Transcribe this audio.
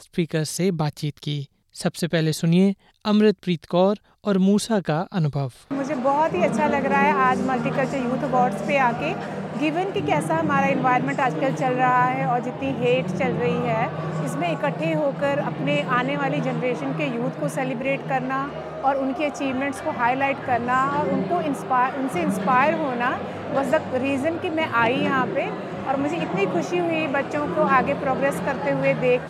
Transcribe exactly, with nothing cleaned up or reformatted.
Speaker से बातचीत की। सबसे पहले सुनिए अमृतप्रीत कौर और मूसा का अनुभव। मुझे बहुत ही अच्छा लग रहा है आज मल्टीकल्चर यूथ अवार्ड्स पे आके, गिवन कि कैसा हमारा इन्वायरमेंट आजकल चल रहा है और जितनी हेट चल रही है, इसमें इकट्ठे होकर अपने आने वाली जनरेशन के यूथ को सेलिब्रेट करना और उनके अचीवमेंट्स को हाईलाइट करना और उनको इंस्पायर उनसे इंस्पायर होना वाज द रीज़न कि मैं आई यहाँ पे। और मुझे इतनी खुशी हुई बच्चों को आगे प्रोग्रेस करते हुए देख